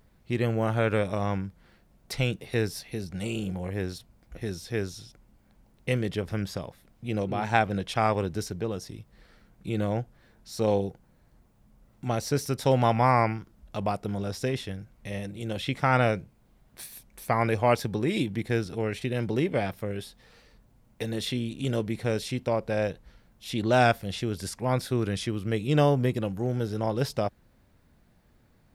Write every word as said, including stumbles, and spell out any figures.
He didn't want her to um, taint his his name or his his his image of himself, you know, mm-hmm. by having a child with a disability, you know. So my sister told my mom about the molestation, and, you know, she kind of f- found it hard to believe because, or she didn't believe it at first. And then she, you know, because she thought that she left and she was disgruntled and she was making, you know, making up rumors and all this stuff.